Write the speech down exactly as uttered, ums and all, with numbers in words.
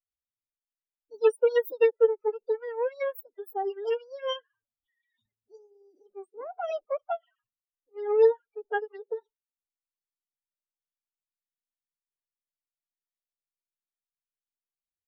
Y yo estoy así de, pero ¿por qué me odias? Si te salvé la vida. Y, y pues no, no me importa. Me odia totalmente.